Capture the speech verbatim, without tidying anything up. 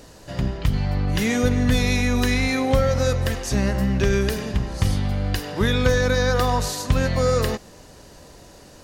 You and me, we were the pretenders. We let it all slip away.